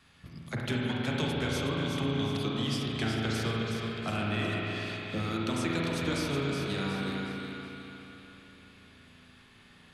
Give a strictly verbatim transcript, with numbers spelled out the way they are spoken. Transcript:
Actuellement quatorze personnes, tombent entre dix et quinze personnes à l'année. Euh, dans ces quatorze personnes, il y a